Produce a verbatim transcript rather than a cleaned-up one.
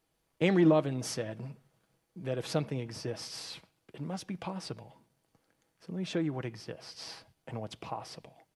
Amory Lovins said that if something exists, it must be possible. So let me show you what exists and what's possible.